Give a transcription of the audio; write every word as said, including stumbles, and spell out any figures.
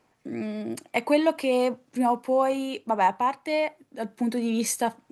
Mhmm, è quello che prima o poi vabbè, a parte dal punto di vista